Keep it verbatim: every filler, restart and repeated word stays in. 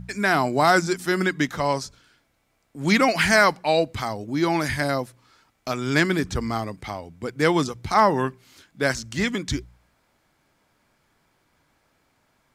Now, why is it feminine? Because we don't have all power. We only have a limited amount of power. But there was a power that's given to